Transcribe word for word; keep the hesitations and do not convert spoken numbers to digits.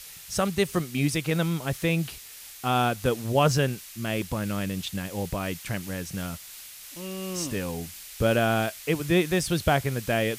some different music in them, I think, uh, that wasn't made by Nine Inch Nails or by Trent Reznor mm. still. But uh, it th- this was back in the day.